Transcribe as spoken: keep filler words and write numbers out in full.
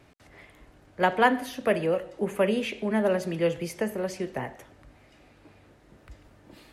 La planta superior oferix una de les millors vistes de la ciutat.